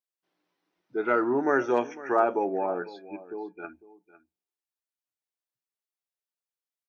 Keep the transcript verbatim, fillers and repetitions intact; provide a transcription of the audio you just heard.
There are rumors of tribal wars, he told them.